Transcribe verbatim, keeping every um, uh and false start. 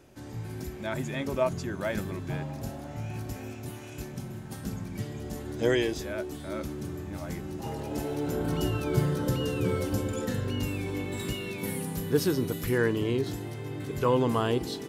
Now he's angled off to your right a little bit. There he is. Yeah. Uh, you don't like it. This isn't the Pyrenees, the Dolomites,